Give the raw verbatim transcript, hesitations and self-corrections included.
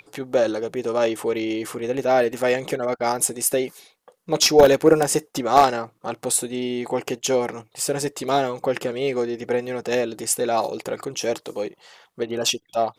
più bella, capito? Vai fuori, fuori dall'Italia, ti fai anche una vacanza, ti stai... Ma ci vuole pure una settimana al posto di qualche giorno. Ti stai una settimana con qualche amico, ti, ti prendi un hotel, ti stai là oltre al concerto, poi vedi la città.